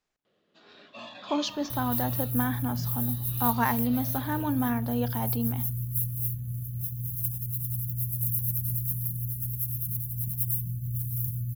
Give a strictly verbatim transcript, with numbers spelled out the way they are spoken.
خوش به سعادتت مهناز خانم. آقا علی مثل همون مردای قدیمه.